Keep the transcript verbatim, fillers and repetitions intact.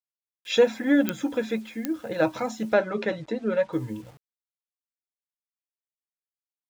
Chef-lieu de sous-préfecture et la principale localité de la commune.